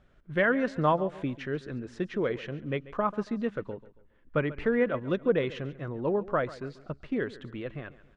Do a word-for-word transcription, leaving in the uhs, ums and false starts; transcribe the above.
Various novel features in this situation make prophecy difficult, but a period of liquidation and lower prices appears to be at hand.